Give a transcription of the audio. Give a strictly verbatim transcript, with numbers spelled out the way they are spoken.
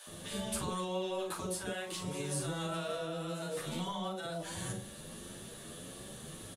تو رو کتک میزد مادر